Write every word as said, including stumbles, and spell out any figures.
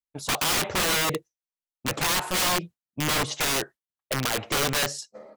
So I played McCaffrey, Mostert, and Mike Davis.